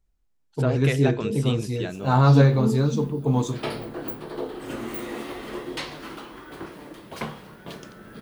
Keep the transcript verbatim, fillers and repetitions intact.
Como es ¿Sabes qué es la decir, tiene conciencia, conciencia. no? Ajá, o sea, que consideran su, como su